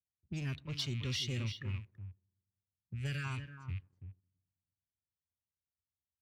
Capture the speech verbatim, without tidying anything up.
Nad oči do široka. Vráťte.